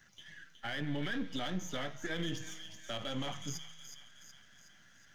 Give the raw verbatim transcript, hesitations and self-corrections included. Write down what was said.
Einen Moment lang sagte er nichts, dabei machte